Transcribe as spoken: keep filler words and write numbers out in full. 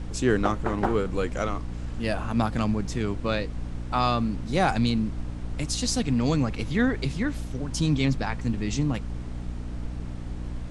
So you're knocking on wood, like I don't. Yeah, I'm knocking on wood too, but um, yeah, I mean, it's just like annoying. Like if you're if you're fourteen games back in the division, like